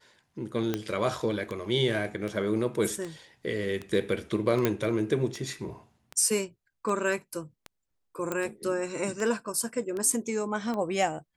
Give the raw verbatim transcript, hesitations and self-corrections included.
con el trabajo, la economía, que no sabe uno, pues Sí. eh, te perturban mentalmente muchísimo. Sí, correcto, correcto. Es, es de las cosas que yo me he sentido más agobiada.